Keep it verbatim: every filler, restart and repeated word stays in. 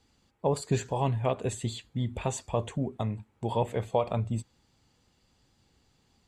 Ausgesprochen hört es sich wie Passepartout an, worauf er fortan dies